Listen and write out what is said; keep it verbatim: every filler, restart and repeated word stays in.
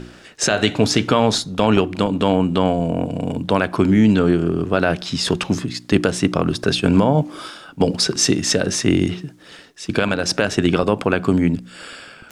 Ça a des conséquences dans, dans, dans, dans, dans la commune euh, voilà, qui se retrouve dépassée par le stationnement. Bon, c'est, c'est, assez, c'est quand même un aspect assez dégradant pour la commune.